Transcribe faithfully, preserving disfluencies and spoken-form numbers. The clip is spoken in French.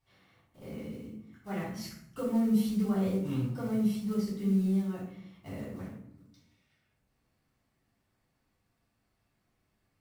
Euh, voilà, comment une fille doit être, mmh. comment une fille doit se tenir, euh, voilà.